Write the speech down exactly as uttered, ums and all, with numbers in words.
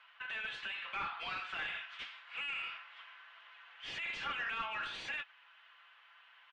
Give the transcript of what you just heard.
do is think about one thing. Hmm, six hundred dollars a